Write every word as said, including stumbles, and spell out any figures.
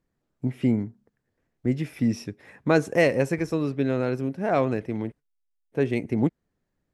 Enfim, meio difícil. Mas é, essa questão dos bilionários é muito real, né? Tem muita gente, tem muito.